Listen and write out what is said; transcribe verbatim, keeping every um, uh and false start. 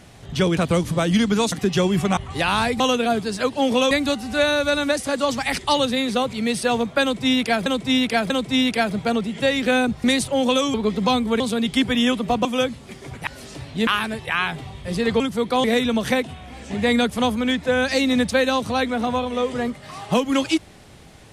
Joey gaat er ook voorbij. Jullie hebben het wel gezegd, Joey, van nou... Ja, ik val eruit. Het is ook ongelooflijk. Ik denk dat het uh, wel een wedstrijd was waar echt alles in zat. Je mist zelf een penalty, je krijgt een penalty, je krijgt een penalty, je krijgt een penalty tegen. Mist ongelooflijk op de bank. Wordt en die keeper die hield een paar bovenlijk. Ja, je, ja, ja, er zit ook veel kans. Helemaal gek. Ik denk dat ik vanaf minuut uh, één in de tweede helft gelijk ben gaan warm lopen. Denk, hoop ik nog iets...